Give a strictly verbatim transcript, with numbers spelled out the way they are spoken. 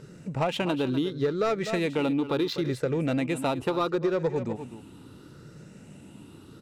ಭಾಷಣದಲ್ಲಿ ಎಲ್ಲಾ ವಿಷಯಗಳನ್ನು ಪರಿಶೀಲಿಸಲು ನನಗೆ ಸಾಧ್ಯವಾಗದಿರಬಹುದು.